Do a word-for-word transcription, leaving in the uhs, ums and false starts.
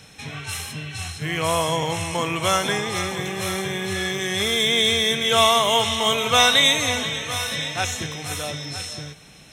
يا أم البنين يا أم البنين. هستكم بدادي.